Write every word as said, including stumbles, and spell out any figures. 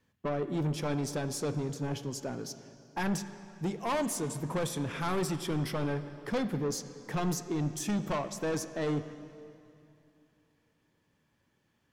by even Chinese standards, certainly international standards. And the answer to the question, how is Yichun trying to cope with this, comes in two parts. There's a